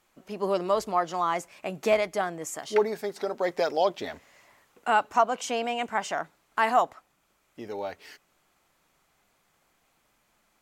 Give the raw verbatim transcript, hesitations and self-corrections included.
people who are the most marginalized, and get it done this session. What do you think is going to break that logjam? Uh, public shaming and pressure. I hope. Either way.